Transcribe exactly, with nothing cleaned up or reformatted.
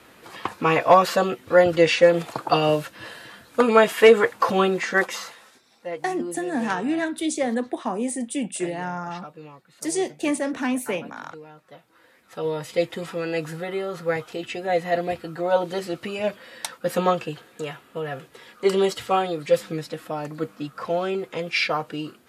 my awesome rendition of one of my favorite coin tricks. 但真的哈，月亮巨蟹人都不好意思拒绝啊，就是天生拍谁嘛。So uh, stay tuned for my next videos where I teach you guys how to make a gorilla disappear with a monkey. Yeah, whatever. This is Mister Fine. You've just mystified with the coin and Sharpie